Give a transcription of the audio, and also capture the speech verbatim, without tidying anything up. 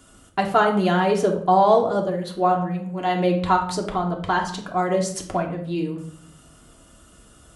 I find the eyes of all others wandering when I make talks upon the plastic artist's point of view.